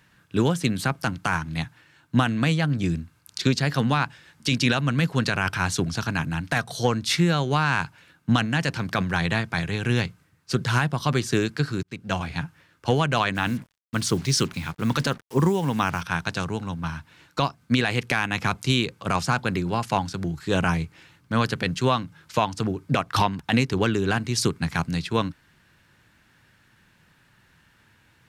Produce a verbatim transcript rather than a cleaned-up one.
หรือว่าสินทรัพย์ต่างๆเนี่ยมันไม่ยั่งยืนคือใช้คำว่าจริงๆแล้วมันไม่ควรจะราคาสูงสักขนาดนั้นแต่คนเชื่อว่ามันน่าจะทำกำไรได้ไปเรื่อยๆสุดท้ายพอเข้าไปซื้อก็คือติดดอยฮะเพราะว่าดอยนั้นมันสูงที่สุดไงครับแล้วมันก็จะร่วงลงมาราคาก็จะร่วงลงมาก็มีหลายเหตุการณ์นะครับที่เราทราบกันดีว่าฟองสบู่คืออะไรไม่ว่าจะเป็นช่วงฟองสบู่ .com อันนี้ถือว่าลือลั่นที่สุดนะครับในช่วง